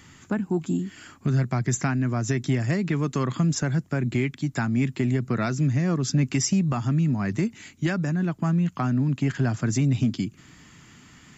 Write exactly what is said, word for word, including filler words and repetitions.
पर होगी। उधर पाकिस्तान ने वाज़ेह किया है कि वो तोरखम सरहद पर गेट की तामीर के लिए पुरज़्म है और उसने किसी बाहमी मुआहदे या बैनुल अक़वामी कानून की खिलाफवर्जी नहीं की।